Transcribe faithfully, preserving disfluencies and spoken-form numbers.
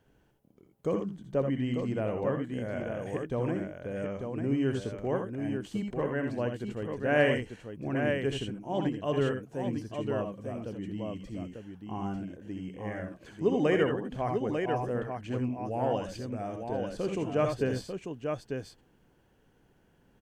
Go to W D E dot org, uh, hit donate, uh, donate, New Year's support, New Year's key programs like Detroit Today, Morning Edition, and all the other things that you love about W D E T on the air. A little later, we're going to talk with author Jim Wallis about social justice, social justice.